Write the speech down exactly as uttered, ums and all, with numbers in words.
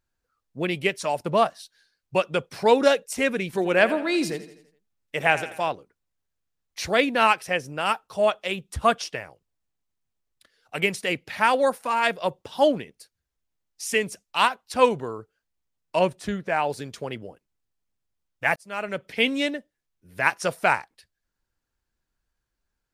when he gets off the bus. But the productivity, for whatever reason, it hasn't followed. Trey Knox has not caught a touchdown against a Power Five opponent since October of two thousand twenty-one. That's not an opinion. That's a fact.